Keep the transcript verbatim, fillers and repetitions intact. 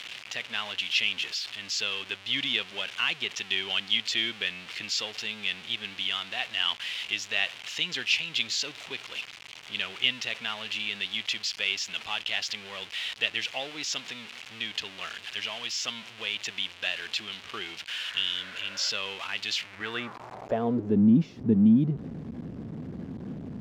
technology changes. And so the beauty of what I get to do on YouTube and consulting and even beyond that now is that things are changing so quickly, you know, in technology, in the YouTube space, in the podcasting world, that there's always something new to learn. There's always some way to be better, to improve. Um, and so I just really found the niche, the need